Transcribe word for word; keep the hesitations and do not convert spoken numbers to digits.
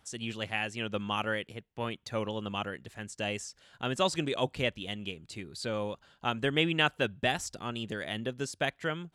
It usually has, you know, the moderate hit point total and the moderate defense dice. Um, it's also going to be okay at the end game, too. So um, they're maybe not the best on either end of the spectrum,